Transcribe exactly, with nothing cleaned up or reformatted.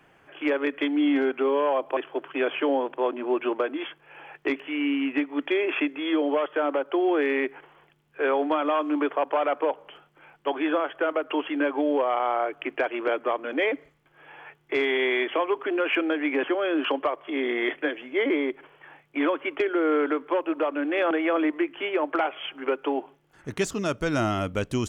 qui avait été mis dehors par expropriation au niveau d'urbanisme et qui, dégoûté, s'est dit on va acheter un bateau et euh, au moins là on ne nous mettra pas à la porte. Donc ils ont acheté un bateau Synago à, qui est arrivé à Douarnenez et sans aucune notion de navigation, ils sont partis naviguer et ils ont quitté le, le port de Douarnenez en ayant les béquilles en place du bateau. Et qu'est-ce qu'on appelle un bateau